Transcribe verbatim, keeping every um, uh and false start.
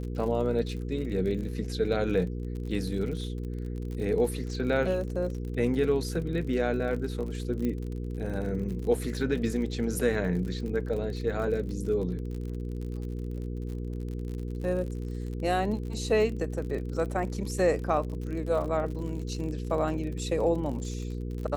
tamamen açık değil ya, belli filtrelerle geziyoruz. E, o filtreler Evet, evet. engel olsa bile bir yerlerde sonuçta bir e, o filtre de bizim içimizde, yani dışında kalan şey hala bizde oluyor. Evet. Yani şey de tabii zaten kimse kalkıp rüyalar bunun içindir falan gibi bir şey olmamış